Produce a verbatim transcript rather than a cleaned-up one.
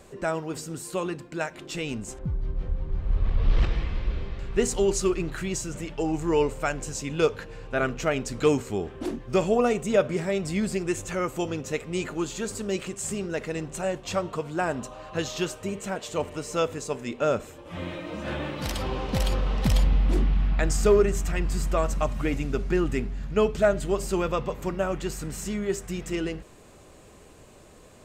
down with some solid black chains. This also increases the overall fantasy look that I'm trying to go for. The whole idea behind using this terraforming technique was just to make it seem like an entire chunk of land has just detached off the surface of the earth. And so it is time to start upgrading the building. No plans whatsoever, but for now just some serious detailing